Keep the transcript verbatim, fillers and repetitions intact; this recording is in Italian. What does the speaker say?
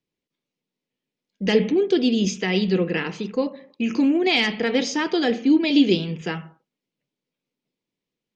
Dal punto di vista idrografico, il comune è attraversato dal fiume Livenza.